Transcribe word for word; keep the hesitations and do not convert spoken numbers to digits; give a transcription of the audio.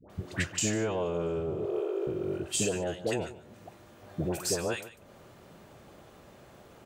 de culture euh, sud-américaine. Donc c'est vrai